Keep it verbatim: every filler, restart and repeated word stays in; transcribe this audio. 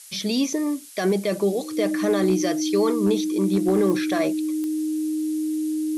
schließen, damit der Geruch der Kanalisation nicht in die Wohnung steigt.